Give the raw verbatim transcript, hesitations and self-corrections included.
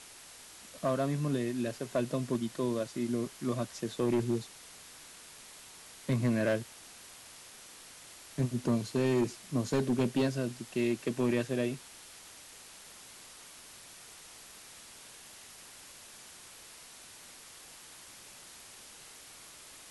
ahora mismo le, le hace falta un poquito así lo, los accesorios y eso, en general. Entonces, no sé, ¿tú qué piensas? ¿Qué, qué podría hacer ahí?